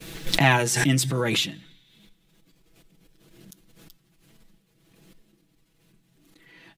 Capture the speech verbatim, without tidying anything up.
as inspiration.